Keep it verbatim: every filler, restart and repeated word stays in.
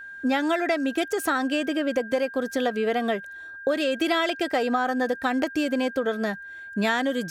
ഞങ്ങളുടെ മികച്ച സാങ്കേതിക വിദഗ്ധരെക്കുറിച്ചുള്ള വിവരങ്ങൾ ഒരു എതിരാളിക്ക് കൈമാറുന്നത് കണ്ടെത്തിയതിനെ തുടർന്ന് ഞാൻ ഒരു